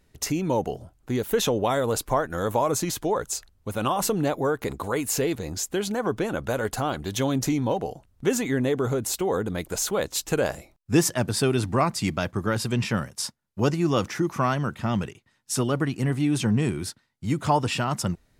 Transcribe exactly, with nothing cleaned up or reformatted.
T-Mobile, the official wireless partner of Odyssey Sports. With an awesome network and great savings, there's never been a better time to join T-Mobile. Visit your neighborhood store to make the switch today. This episode is brought to you by Progressive Insurance. Whether you love true crime or comedy, celebrity interviews or news, you call the shots on...